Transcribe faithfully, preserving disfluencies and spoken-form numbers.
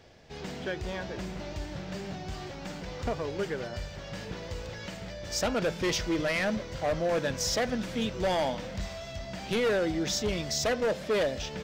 Gigantic. Oh, look at that. Some of the fish we land are more than seven feet long. Here you're seeing several fish